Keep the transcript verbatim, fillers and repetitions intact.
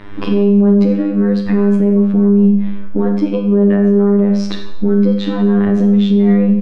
Kane went to diverse paths they before me, one to England as an artist, one to China as a missionary,